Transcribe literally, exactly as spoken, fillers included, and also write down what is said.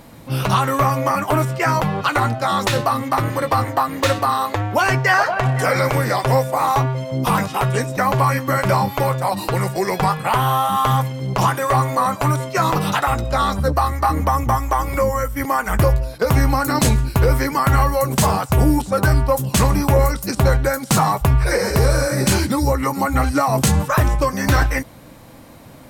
On the wrong man on a scam, and that cause the bang bang with a bang bang with a bang. Wait there, tell them we are go far. And shot in scam by bread and butter on a full of craft. On the wrong man on a scam, and that cause the bang bang bang bang bang. Now every man a duck, every man a move, every man a run fast. Who said them tough? Now the world is said them soft. Hey, hey, the whole man a laugh. Friends done in a